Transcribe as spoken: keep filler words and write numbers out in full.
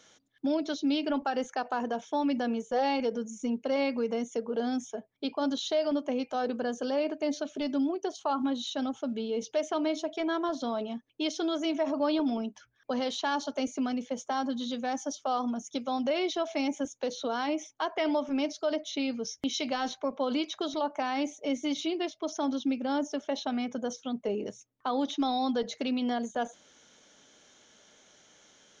Muitos migram para escapar da fome e da miséria, do desemprego e da insegurança, e quando chegam no território brasileiro têm sofrido muitas formas de xenofobia, especialmente aqui na Amazônia. Isso nos envergonha muito. O rechaço tem se manifestado de diversas formas, que vão desde ofensas pessoais até movimentos coletivos, instigados por políticos locais, exigindo a expulsão dos migrantes e o fechamento das fronteiras. A última onda de criminalização